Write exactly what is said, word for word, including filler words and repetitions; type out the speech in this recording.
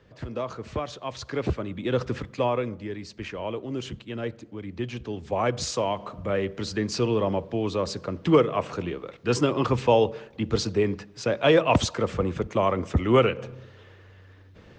Het vandag 'n vars afskrif van die beëdigde verklaring deur die spesiale ondersoekeenheid oor die Digital Vibes saak by president Cyril Ramaphosa se kantoor afgelewer. Dis nou in geval die president sy eie afskrif van die verklaring verloor het.